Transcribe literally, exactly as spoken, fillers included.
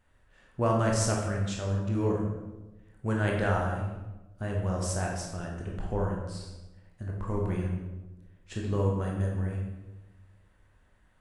While my suffering shall endure, when I die, I am well satisfied that abhorrence and opprobrium should load my memory.